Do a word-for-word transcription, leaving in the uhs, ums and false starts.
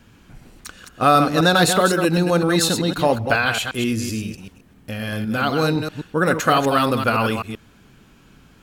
Um, and then I started a new one recently called Bash A Z. And that one, we're going to travel around the valley